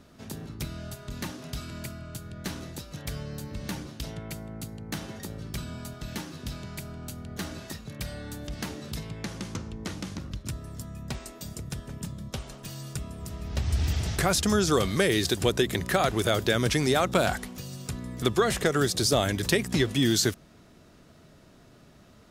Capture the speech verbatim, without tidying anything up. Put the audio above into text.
Customers are amazed at what they can cut without damaging the Outback. The brush cutter is designed to take the abuse of